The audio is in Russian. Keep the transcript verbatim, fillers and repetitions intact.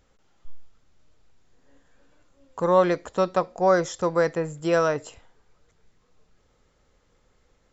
кролик кто такой чтобы это сделать